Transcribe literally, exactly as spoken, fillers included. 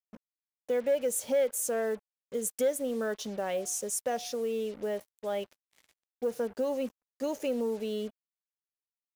their biggest hits are is Disney merchandise, especially with like with a Goofy Goofy movie